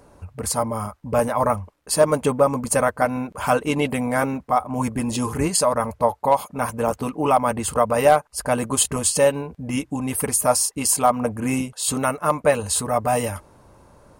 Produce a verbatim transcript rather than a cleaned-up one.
bersama banyak orang. Saya mencoba membicarakan hal ini dengan Pak Muhyiddin Zuhri, seorang tokoh Nahdlatul Ulama di Surabaya, sekaligus dosen di Universitas Islam Negeri Sunan Ampel, Surabaya.